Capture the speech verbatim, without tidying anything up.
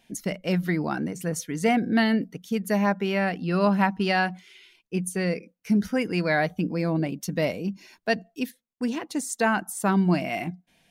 It's for everyone. There's less resentment. The kids are happier. You're happier. It's a completely where I think we all need to be. But if we had to start somewhere,